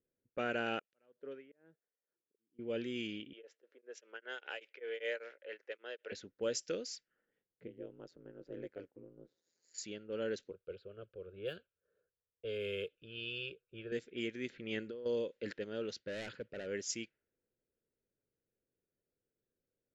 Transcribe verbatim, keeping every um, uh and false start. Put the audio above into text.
Para, para otro día, igual y, y este fin de semana hay que ver el tema de presupuestos, que yo más o menos ahí le calculo unos cien dólares por persona por día, eh, y ir, def- ir definiendo el tema del hospedaje para ver si